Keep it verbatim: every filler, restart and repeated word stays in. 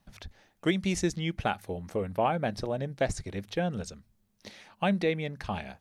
Greenpeace's new platform for environmental and investigative journalism. I'm Damien Kaya,